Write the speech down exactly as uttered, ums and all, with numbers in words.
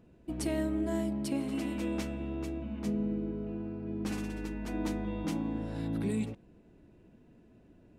темноте.